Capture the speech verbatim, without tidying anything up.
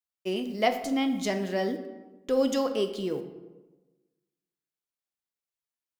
A. Lieutenant general Tojo ಏಕಿಯೋ